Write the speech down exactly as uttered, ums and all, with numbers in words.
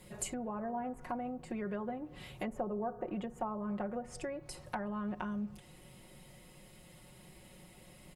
Two water lines coming to your building, and so the work that you just saw along Douglas Street, or along um,